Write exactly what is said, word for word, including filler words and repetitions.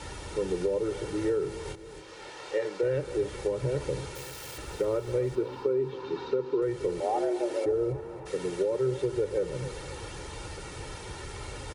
from the waters of the earth. And that is what happened. God made the space to separate the waters of the earth from the waters of the heavens.